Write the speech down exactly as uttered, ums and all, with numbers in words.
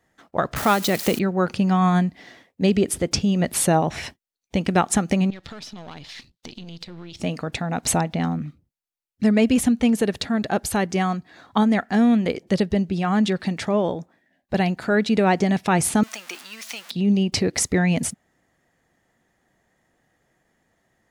or a project that you're working on. Maybe it's the team itself. Think about something in your personal life that you need to rethink or turn upside down. There may be some things that have turned upside down on their own that, that have been beyond your control, but I encourage you to identify something that you think you need to experience